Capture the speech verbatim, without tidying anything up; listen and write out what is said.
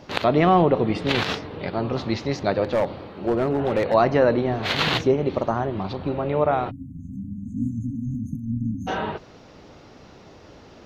Tadinya mah udah ke bisnis, ya kan, terus bisnis nggak cocok. Gue bilang gue mau D O aja tadinya, hasilnya dipertahanin, masuk humaniora.